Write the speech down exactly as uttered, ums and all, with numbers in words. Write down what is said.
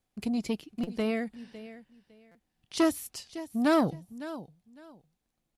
Can you take me there? Just, just no, no, no.